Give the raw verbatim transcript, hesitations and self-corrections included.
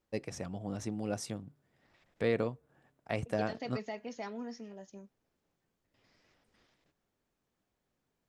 de que seamos una simulación, pero ahí ¿Y qué te está, hace no, pensar que seamos una simulación?